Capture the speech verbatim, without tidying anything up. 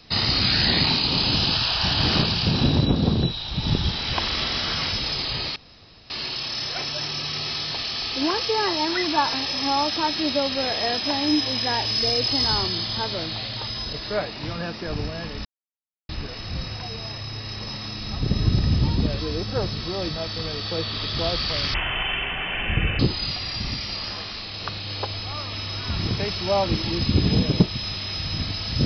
One thing I envy about helicopters over airplanes is that they can um, hover. That's right. You don't have to have a landing. Yeah, there's really not so many places to fly planes. It takes a while to get used to the wind.